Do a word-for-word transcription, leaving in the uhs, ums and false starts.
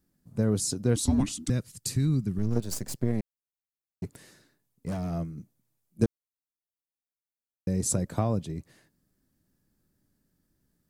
there was there's so much depth to the religious experience. Um, the psychology.